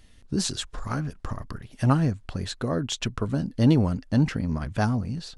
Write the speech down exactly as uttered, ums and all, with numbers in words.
This is private property, and I have placed guards to prevent anyone entering my valleys.